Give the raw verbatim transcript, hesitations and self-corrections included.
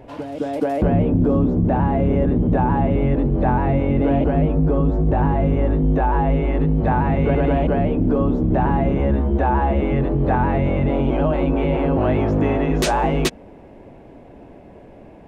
Brain goes diet, diet, diet. Brain goes diet, diet, diet. Brain goes diet, diet, diet. And you ain't getting wasted, it's like